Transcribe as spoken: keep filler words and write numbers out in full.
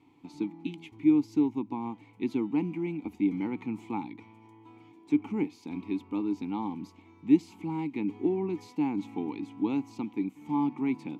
of each pure silver bar is a rendering of the American flag. To Chris and his brothers in arms, this flag and all it stands for is worth something far greater